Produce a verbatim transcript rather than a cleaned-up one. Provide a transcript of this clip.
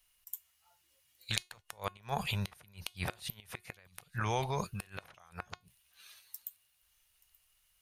Il toponimo, in definitiva, significherebbe "luogo della frana".